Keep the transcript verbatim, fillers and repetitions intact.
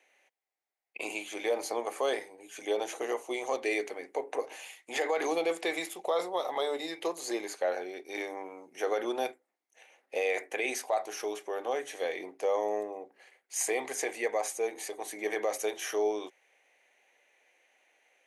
Henrique Juliano, você nunca foi? Henrique Juliano, acho que eu já fui em rodeio também. Pô, pô, em Jaguariúna eu devo ter visto quase a maioria de todos eles, cara. Em Jaguariúna é três, quatro shows por noite, velho. Então sempre você via bastante, você conseguia ver bastante shows